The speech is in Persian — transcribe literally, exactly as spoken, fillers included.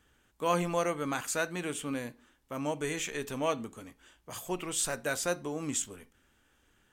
گاهی ما رو به مقصد میرسونه و ما بهش اعتماد میکنیم و خود رو صد درصد به اون میسپریم.